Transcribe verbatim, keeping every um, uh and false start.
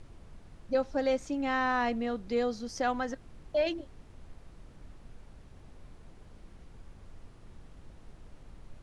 Eu falei assim: "Ai, meu Deus do céu, mas eu tenho".